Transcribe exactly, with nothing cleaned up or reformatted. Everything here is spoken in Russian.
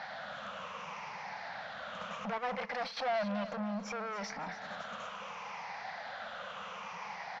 Давай прекращаем, мне это неинтересно.